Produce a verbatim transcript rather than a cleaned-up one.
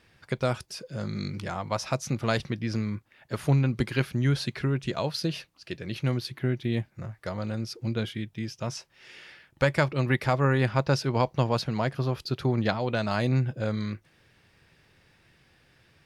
gedacht, ähm, ja, was hat es denn vielleicht mit diesem erfundenen Begriff New Security auf sich? Es geht ja nicht nur um Security, ne? Governance, Unterschied, dies, das. Backup und Recovery, hat das überhaupt noch was mit Microsoft zu tun? Ja oder nein? Ähm,